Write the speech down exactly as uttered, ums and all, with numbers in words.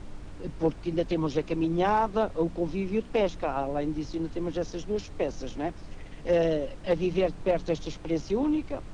porque ainda temos a caminhada, o convívio de pesca, além disso ainda temos essas duas peças, não é? Uh, a viver de perto esta experiência única,